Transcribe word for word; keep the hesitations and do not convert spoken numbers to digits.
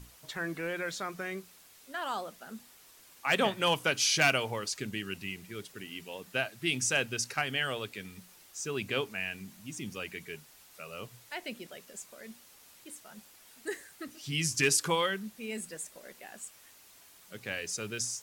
turn good or something? Not all of them. I don't know if that Shadow Horse can be redeemed. He looks pretty evil. That being said, this Chimera-looking silly goat man, he seems like a good fellow. I think you'd like Discord. He's fun. He's Discord? He is Discord, yes. Okay, so this